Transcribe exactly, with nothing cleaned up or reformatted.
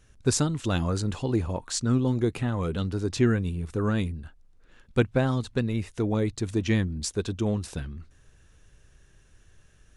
The sunflowers and hollyhocks no longer cowered under the tyranny of the rain, but bowed beneath the weight of the gems that adorned them.